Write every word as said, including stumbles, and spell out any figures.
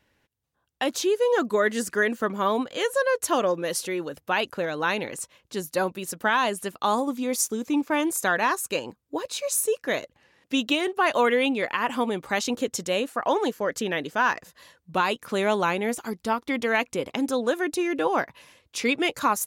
Achieving a gorgeous grin from home isn't a total mystery with Byte Clear aligners. Just don't be surprised if all of your sleuthing friends start asking, what's your secret? Begin by ordering your at-home impression kit today for only fourteen ninety-five dollars. Byte Clear aligners are doctor-directed and delivered to your door. Treatment costs